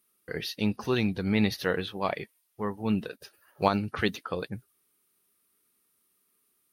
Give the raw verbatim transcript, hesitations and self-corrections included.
Others, including the minister's wife, were wounded, one critically.